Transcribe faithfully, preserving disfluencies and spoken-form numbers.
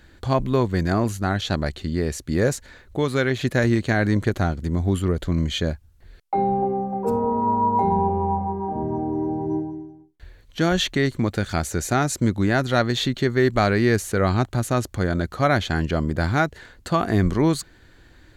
پابلو وینلز در شبکه اس بی اس گزارشی تهیه کردیم که تقدیم حضورتون میشه. جاش که یک متخصص است میگوید روشی که وی برای استراحت پس از پایان کارش انجام میدهد تا امروز